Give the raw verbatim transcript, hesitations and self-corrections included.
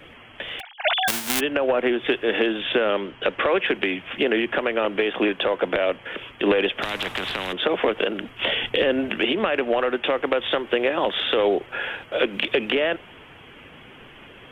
You didn't know what his his um, approach would be. You know, you're coming on basically to talk about your latest project and so on and so forth, and and he might have wanted to talk about something else. So uh, again,